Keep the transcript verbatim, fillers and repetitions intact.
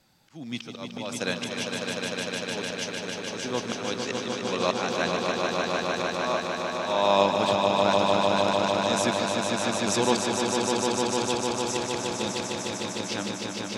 Hú, mit mit mit mit szerencsés az igazság, hogy hol a hátrányokat hogyha nézzük az orosz